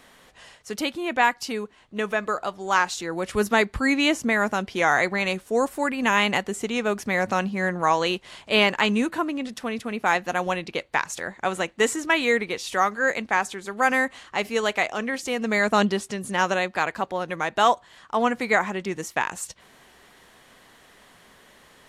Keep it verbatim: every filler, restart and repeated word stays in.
So taking it back to November of last year, which was my previous marathon P R, I ran a four forty-nine at the City of Oaks Marathon here in Raleigh. And I knew coming into twenty twenty-five that I wanted to get faster. I was like, this is my year to get stronger and faster as a runner. I feel like I understand the marathon distance now that I've got a couple under my belt. I want to figure out how to do this fast.